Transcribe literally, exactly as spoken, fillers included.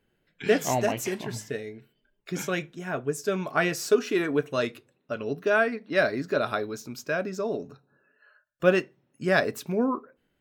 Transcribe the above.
That's oh that's interesting. Because, like, yeah, wisdom, I associate it with, like, an old guy. Yeah, he's got a high wisdom stat. He's old. But, it, yeah, it's more